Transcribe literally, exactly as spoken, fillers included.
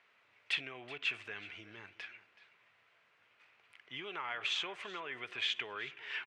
to know which of them he meant. You and I are so familiar with this story,